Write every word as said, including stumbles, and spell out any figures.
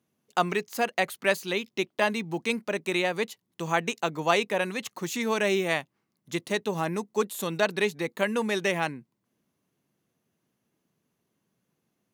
Amritsar express ਲਈ ਟਿਕਟਾਂ ਦੀ booking ਪ੍ਰਕਿਰਿਆ ਵਿੱਚ ਤੁਹਾਡੀ ਅਗਵਾਈ ਕਰਨ ਵਿੱਚ ਖੁਸ਼ੀ ਹੋ ਰਹੀ ਹੈ, ਜਿੱਥੇ ਤੁਹਾਨੂੰ ਕੁੱਝ ਸੁੰਦਰ ਦ੍ਰਿਸ਼ ਦੇਖਣ ਨੂੰ ਮਿਲਦੇ ਹਨ।